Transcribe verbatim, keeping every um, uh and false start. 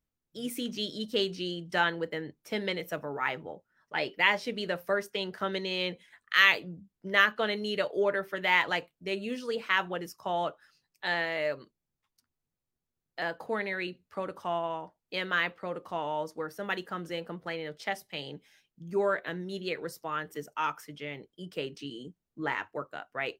E C G, E K G done within ten minutes of arrival. Like that should be the first thing coming in. I'm not going to need an order for that. Like they usually have what is called um, a coronary protocol, M I protocols, where somebody comes in complaining of chest pain. Your immediate response is oxygen, E K G, lab workup, right?